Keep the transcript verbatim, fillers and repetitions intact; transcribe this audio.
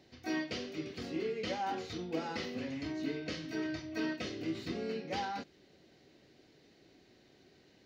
E siga a sua frente. E siga